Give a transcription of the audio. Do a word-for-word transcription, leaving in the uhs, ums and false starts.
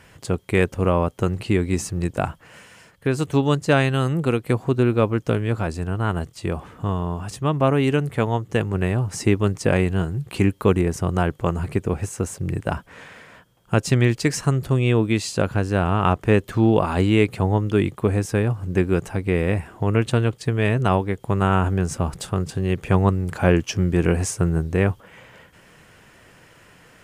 적게 돌아왔던 기억이 있습니다. 그래서 두 번째 아이는 그렇게 호들갑을 떨며 가지는 않았지요. 어, 하지만 바로 이런 경험 때문에요. 세 번째 아이는 길거리에서 날 뻔하기도 했었습니다. 아침 일찍 산통이 오기 시작하자 앞에 두 아이의 경험도 있고 해서요. 느긋하게 오늘 저녁쯤에 나오겠구나 하면서 천천히 병원 갈 준비를 했었는데요.